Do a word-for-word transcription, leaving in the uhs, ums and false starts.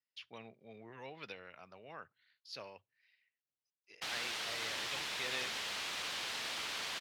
when when we were over there on the war. So I I, I don't get it.